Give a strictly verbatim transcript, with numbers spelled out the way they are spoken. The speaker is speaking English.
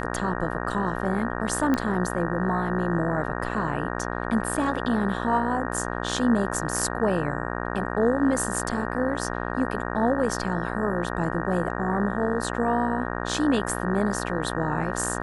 the top of a coffin, or sometimes they remind me more of a kite. And Sally Ann Hod's, she makes them square. And old Missus Tucker's, you can always tell hers by the way the armholes draw. She makes the minister's wife's